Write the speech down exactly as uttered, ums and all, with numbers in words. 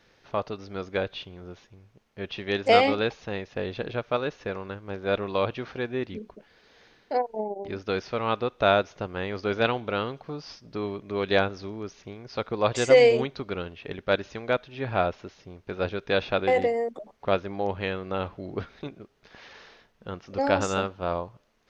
Falta dos meus gatinhos, assim. Eu tive eles na É? adolescência, aí já, já faleceram, né? Mas era o Lorde e o Frederico. E Oh, os dois foram adotados também. Os dois eram brancos, do, do olhar azul, assim. Só que o Lorde era sei. muito grande. Ele parecia um gato de raça, assim. Apesar de eu ter achado ele Caramba. quase morrendo na rua antes do Nossa. carnaval.